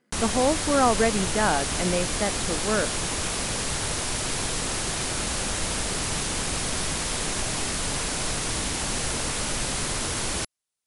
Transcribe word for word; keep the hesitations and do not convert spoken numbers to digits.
The holes were already dug and they set to work.